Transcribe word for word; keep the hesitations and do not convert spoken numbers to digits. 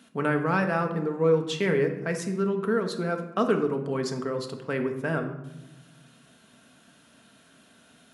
When I ride out in the royal chariot, I see little girls who have other little boys and girls to play with them.